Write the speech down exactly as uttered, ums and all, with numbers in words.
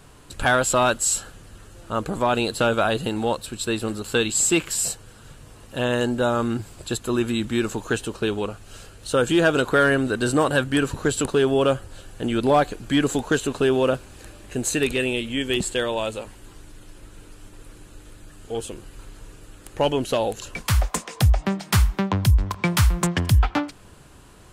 parasites, um, providing it's over eighteen watts, which these ones are thirty-six, and um, just deliver you beautiful crystal clear water. So if you have an aquarium that does not have beautiful crystal clear water and you would like beautiful crystal clear water, consider getting a U V sterilizer. Awesome. Problem solved.